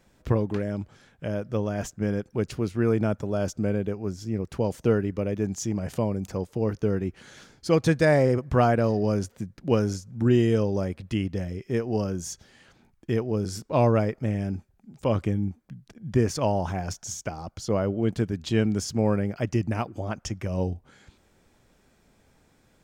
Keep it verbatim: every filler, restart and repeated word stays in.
program at the last minute, which was really not the last minute. It was, you know, twelve thirty, but I didn't see my phone until four thirty. So today, Bridal was the, was real like D-Day. It was, it was all right, man. Fucking this all has to stop. So I went to the gym this morning. I did not want to go.